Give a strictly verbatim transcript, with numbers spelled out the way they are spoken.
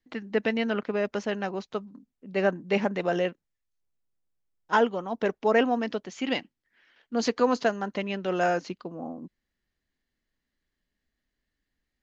de- dependiendo de lo que vaya a pasar en agosto, dejan, dejan de valer algo, ¿no? Pero por el momento te sirven. No sé cómo están manteniéndola así como